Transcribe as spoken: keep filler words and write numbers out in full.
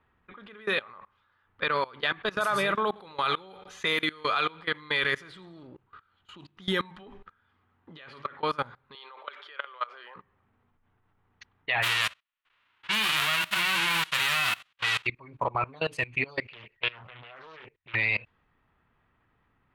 cualquier video, ¿no? Pero ya empezar a verlo como algo serio, algo que merece su, su tiempo, ya es otra cosa. Y no cualquiera lo hace bien. Ya, ya, ya. Sí, igual también me gustaría eh, tipo, informarme en el sentido de que en realidad de, de